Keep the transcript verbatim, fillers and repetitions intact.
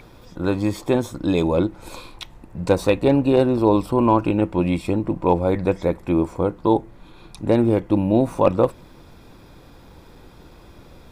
resistance level. The second gear is also not in a position to provide the tractive effort, so then we have to move for the